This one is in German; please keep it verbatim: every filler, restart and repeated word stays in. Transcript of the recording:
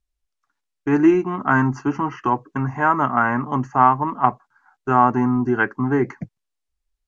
Wir legen einen Zwischenstopp in Herne ein und fahren ab da den direkten Weg.